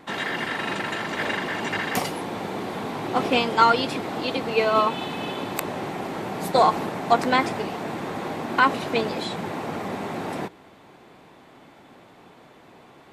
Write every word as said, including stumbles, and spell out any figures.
Okay, now YouTube, YouTube will stop automatically after finish.